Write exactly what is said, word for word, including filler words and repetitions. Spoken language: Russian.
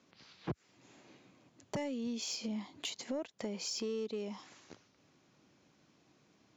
таисия четвертая серия